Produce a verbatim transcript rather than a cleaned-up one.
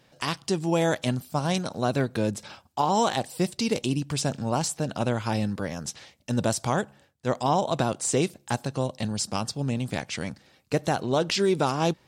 activewear, and fine leather goods, all at fifty to eighty percent less than other high-end brands. And the best part? They're all about safe, ethical, and responsible manufacturing. Get that luxury vibe